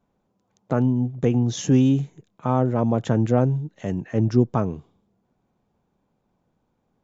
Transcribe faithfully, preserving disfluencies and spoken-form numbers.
Tan Beng Swee R Ramachandran and Andrew Phang